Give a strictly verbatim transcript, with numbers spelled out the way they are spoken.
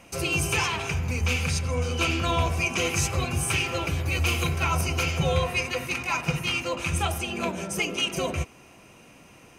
Medo do escuro, do novo e do desconhecido. Medo do caos e do povo e de ficar perdido, sozinho, sem guito.